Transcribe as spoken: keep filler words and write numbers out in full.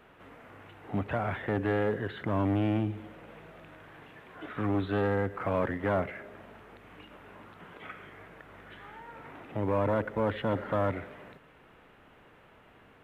متعهد اسلامی روز کارگر. مبارک باشد بر